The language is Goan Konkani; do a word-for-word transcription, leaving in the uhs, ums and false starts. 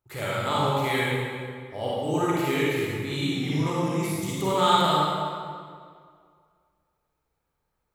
खेळना हो खेळ. हो बोर्ड खेळ खेळपी निमणो मनीस जितो ना आतां.